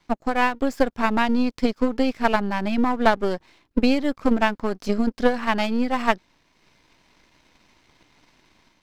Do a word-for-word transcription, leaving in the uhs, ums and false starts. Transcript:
नखरा बोसोरफामानि थैखौ दै खालामनानै मावब्लाबो बे रोखोम रांखौ दिहुनथ्रो हानायनि राहा